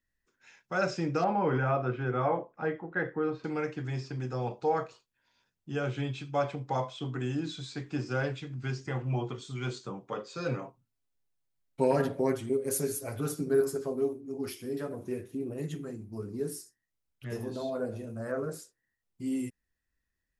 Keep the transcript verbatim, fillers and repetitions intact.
Mas assim, dá uma olhada geral, aí qualquer coisa, semana que vem você me dá um toque e a gente bate um papo sobre isso. Se você quiser, a gente vê se tem alguma outra sugestão. Pode ser, não? Pode, pode. Eu- essas, as duas primeiras que você falou, eu, eu gostei, já anotei aqui, Landman e Golias. É Eu vou dar uma isso. olhadinha nelas.